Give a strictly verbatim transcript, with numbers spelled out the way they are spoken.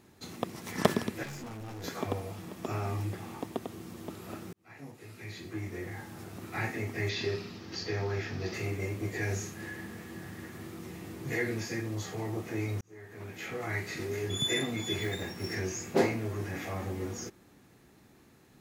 That's my mama's call. Um, I don't think they should be there. I think they should stay away from the T V because they're going to say the most horrible things. They're going to try to, and they don't need to hear that because they know who their father was.